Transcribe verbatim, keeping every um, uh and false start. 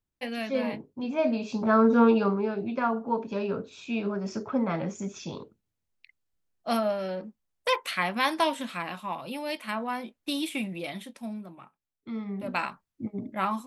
对就对对。是你在旅行当中有没有遇到过比较有趣或者是困难的事情？呃，在台湾倒是还好，因为台湾第一是语言是通的嘛，对嗯吧？嗯